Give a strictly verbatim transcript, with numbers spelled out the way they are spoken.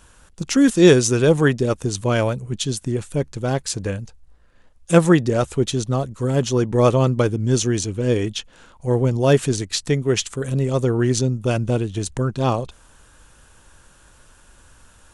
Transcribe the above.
The truth is that every death is violent which is the effect of accident. Every death which is not gradually brought on by the miseries of age, or when life is extinguished for any other reason than that it is burnt out,